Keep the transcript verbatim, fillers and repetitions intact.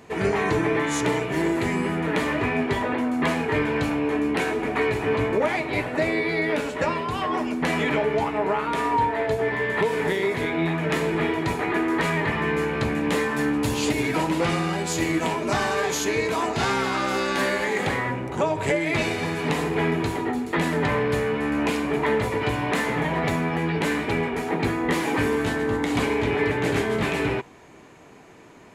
When your day is done, you don't want to round cocaine. She don't lie, she don't lie, she don't lie. Cocaine.